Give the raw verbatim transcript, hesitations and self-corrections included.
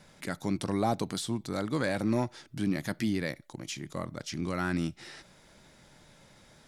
che ha controllato posseduto dal governo, bisogna capire, come ci ricorda Cingolani